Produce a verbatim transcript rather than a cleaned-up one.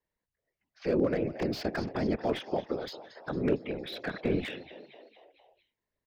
Feu una intensa campanya pels pobles, amb mítings, cartells.